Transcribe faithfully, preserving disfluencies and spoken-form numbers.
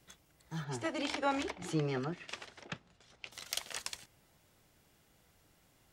Ajá. ¿Está dirigido a mí? Sí, mi amor.